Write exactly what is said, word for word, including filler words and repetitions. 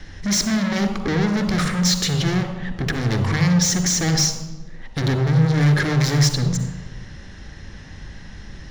This may make all the difference to you between a grand success and a mediocre existence.